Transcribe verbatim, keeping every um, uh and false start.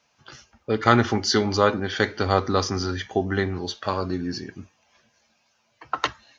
Weil keine Funktion Seiteneffekte hat, lassen sie sich problemlos parallelisieren.